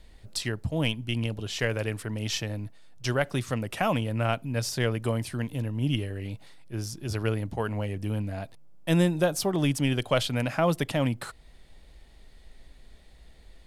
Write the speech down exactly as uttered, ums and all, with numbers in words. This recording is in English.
To your point, being able to share that information directly from the county and not necessarily going through an intermediary is, is a really important way of doing that. And then that sort of leads me to the question, then how is the county